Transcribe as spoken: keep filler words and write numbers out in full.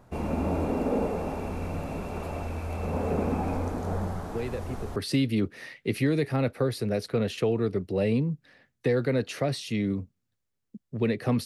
way that people perceive you, if you're the kind of person that's going to shoulder the blame, they're going to trust you when it comes